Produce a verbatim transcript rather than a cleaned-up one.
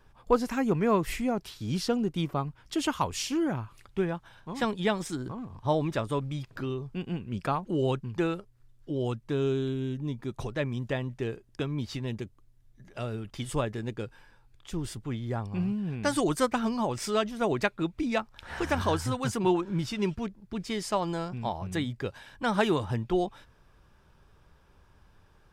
或者他有没有需要提升的地方，这是好事啊。对啊，哦、像一样是、哦、好，我们讲说米哥，嗯嗯，米糕，我的、嗯、我的那个口袋名单的跟米其林的呃提出来的那个就是不一样啊。嗯，但是我知道它很好吃啊，就在我家隔壁啊，非常好吃，为什么米其林不不介绍呢？哦，这一个，那还有很多。